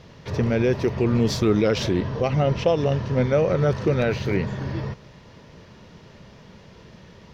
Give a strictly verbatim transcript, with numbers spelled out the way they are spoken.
احتمالات يقول نوصلوا للعشرين، واحنا ان شاء الله نتمنوا انها تكون عشرين.